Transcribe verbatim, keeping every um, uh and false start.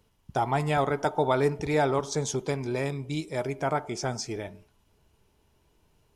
Tamaina horretako balentria lortzen zuten lehen bi herritarrak izan ziren.